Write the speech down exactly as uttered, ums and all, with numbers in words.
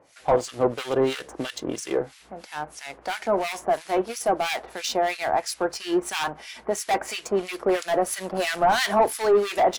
positive mobility, it's much easier. Fantastic. Doctor Wilson, thank you so much for sharing your expertise on the SPECT-C T nuclear medicine camera, and hopefully we've educated